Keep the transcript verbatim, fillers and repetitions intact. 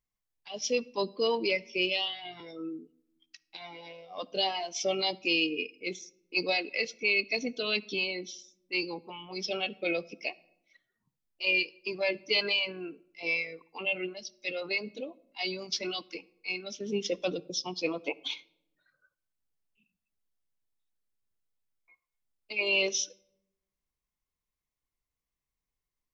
Hace poco viajé a, a otra zona que es igual, es que casi todo aquí es, digo, como muy zona arqueológica. Eh, igual tienen eh, unas ruinas, pero dentro hay un cenote. Eh, no sé si sepas lo que es un cenote. Es,